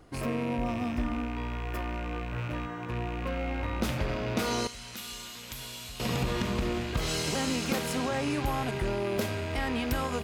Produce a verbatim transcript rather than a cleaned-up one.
When you get to where you wanna go, and you know the